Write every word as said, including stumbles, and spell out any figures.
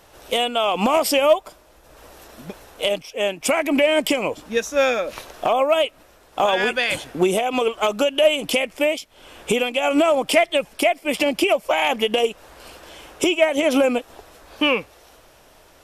in uh, Mossy Oak and, and track them down kennels. Yes, sir. All right. Uh, we, we have a, a good day in catfish. He done got another one. Cat, catfish done killed five today. He got his limit. Hmm.